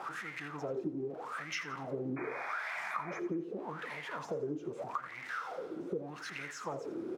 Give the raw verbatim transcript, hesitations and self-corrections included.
frühseitige anschauliche Ansprüche und auch aus der Welt zu folgen. Und zuletzt was